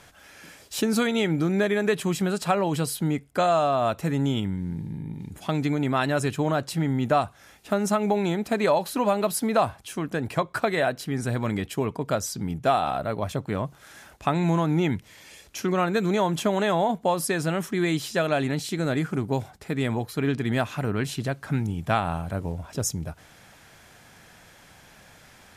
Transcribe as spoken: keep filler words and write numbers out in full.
신소희님, 눈 내리는데 조심해서 잘 오셨습니까? 테디님, 황진구님, 안녕하세요. 좋은 아침입니다. 현상봉님, 테디 억수로 반갑습니다. 추울 땐 격하게 아침 인사 해보는 게 좋을 것 같습니다. 라고 하셨고요. 박문호님, 출근하는데 눈이 엄청 오네요. 버스에서는 프리웨이 시작을 알리는 시그널이 흐르고 테디의 목소리를 들으며 하루를 시작합니다. 라고 하셨습니다.